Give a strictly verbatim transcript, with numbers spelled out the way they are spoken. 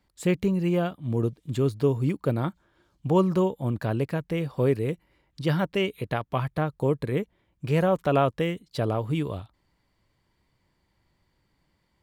ᱥᱮᱴᱤᱝ ᱨᱮᱭᱟᱜ ᱢᱩᱲᱩᱫ ᱡᱚᱥ ᱫᱚ ᱦᱩᱭᱩᱜ ᱠᱟᱱᱟ ᱵᱚᱞ ᱫᱚ ᱚᱱᱠᱟ ᱞᱮᱠᱟᱛᱮ ᱦᱚᱭ ᱨᱮ ᱡᱟᱦᱟᱸᱛᱮ ᱮᱴᱟᱜ ᱯᱟᱦᱴᱟ ᱠᱳᱨᱴ ᱨᱮ ᱜᱷᱮᱨᱟᱣ ᱛᱟᱞᱟᱛᱮ ᱪᱟᱞᱟᱣ ᱦᱩᱭᱩᱜᱼᱟ ᱾